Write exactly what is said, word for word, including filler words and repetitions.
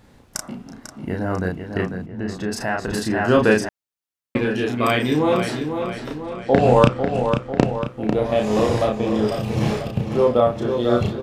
You know that, you know, that, that this just happens to your drill bits. Either just buy new ones, or or or you go ahead and load them up in your drill doctor here.